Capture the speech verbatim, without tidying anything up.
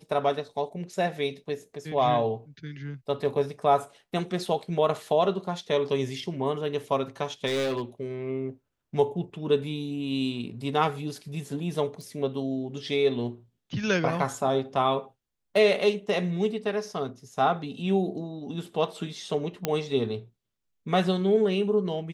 que trabalha na escola como servente para esse Entendi, pessoal. entendi. Então tem uma coisa de classe. Tem um pessoal que mora fora do castelo, então existem humanos ainda fora do castelo, com uma cultura de, de navios que deslizam por cima do, do gelo Que para legal. caçar e tal. É, é, inte- é muito interessante, sabe? E, o, o- e os plot twists são muito bons dele. Mas eu não lembro o nome